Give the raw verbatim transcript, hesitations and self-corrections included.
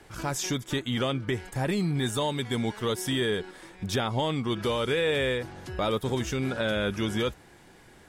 مشخص شد که ایران بهترین نظام دموکراسی جهان رو داره و البته خب ایشون جزئیات